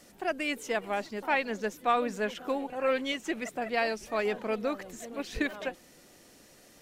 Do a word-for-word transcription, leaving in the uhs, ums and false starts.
Tradycja właśnie, fajne zespoły ze szkół. Rolnicy wystawiają swoje produkty spożywcze.